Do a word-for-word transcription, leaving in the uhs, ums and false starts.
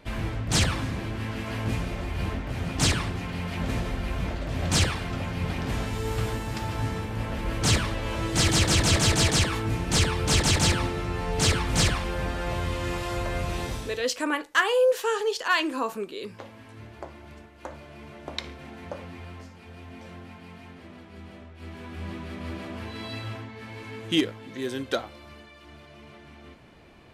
Mit euch kann man einfach nicht einkaufen gehen. Hier, wir sind da.